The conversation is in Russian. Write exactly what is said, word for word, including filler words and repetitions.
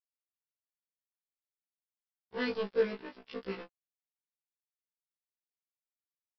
Найди история тридцать четыре.